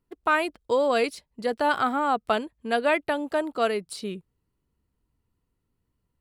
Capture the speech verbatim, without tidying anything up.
पाँति ओ अछि जतय अहाँ अपन नगर टङ्कण करैत छी।